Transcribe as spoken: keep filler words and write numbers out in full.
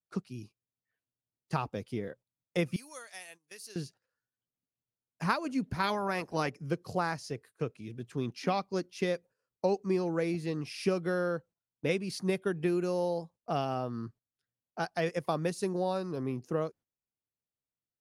cookie topic here. If you were, and this is, how would you power rank like the classic cookies between chocolate chip, oatmeal raisin, sugar, maybe snickerdoodle? Um, I, I, if I'm missing one, I mean, throw